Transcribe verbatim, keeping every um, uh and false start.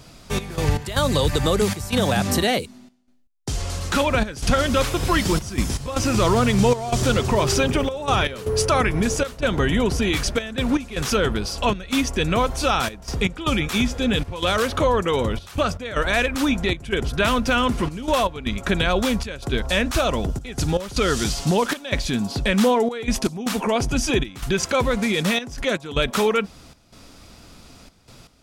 Download the Moto Casino app today. COTA has turned up the frequency. Buses are running more often across Central Ohio. Starting this September, you'll see expanded weekend service on the east and north sides, including Eastern and Polaris corridors. Plus, there are added weekday trips downtown from New Albany, Canal Winchester, and Tuttle. It's more service, more connections, and more ways to move across the city. Discover the enhanced schedule at COTA.